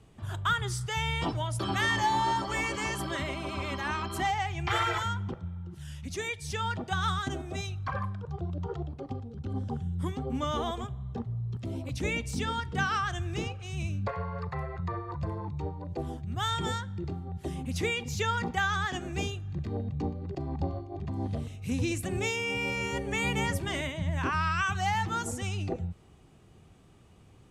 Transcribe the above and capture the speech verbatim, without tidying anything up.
Understand what's the matter with this man. I'll tell you, mama, he treats your daughter mean. Mama, he treats your daughter mean. Mama, he treats your daughter mean. He's the mean, meanest man I've ever seen.